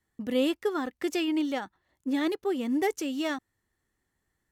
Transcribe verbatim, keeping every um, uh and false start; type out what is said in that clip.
Brake work ചെയ്യണില്ല. ഞാനിപ്പോ എന്താ ചെയ്യാ?